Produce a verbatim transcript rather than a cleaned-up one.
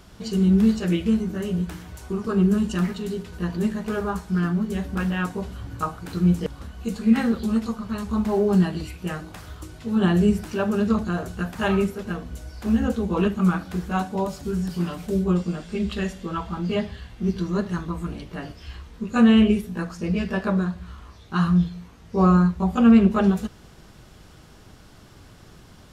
Ninunue cha bei gani zaidi kuliko ninunue cha ambacho kitatumika tu labda mara moja baada hapo hakutumii tena. Kitu kingine unaweza kufanya kwamba uwe na list yako. Uwe na list, labda unaweza kutafuta list hata unaweza tu kuoleka marafiki zako, siku hizi kuna Google, kuna Pinterest, wanakuambia vitu vyote ambavyo unahitaji. Ukiwa na list itakusaidia hata kama um, kwa kwa mfano mimi nilikuwa ninafanya